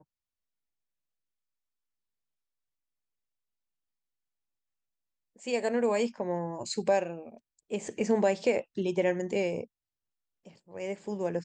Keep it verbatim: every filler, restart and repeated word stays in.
Sí, acá en Uruguay es como súper, es, es un país que literalmente es re de fútbol, o